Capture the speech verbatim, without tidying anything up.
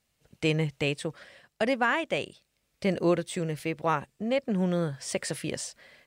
denne dato. Og det var i dag, den otteogtyvende februar nitten seksogfirs,